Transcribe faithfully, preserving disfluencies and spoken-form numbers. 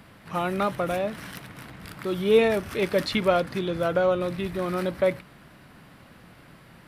फाड़ना पड़ा है। तो ये एक अच्छी बात थी लज़ाडा वालों की कि उन्होंने पैक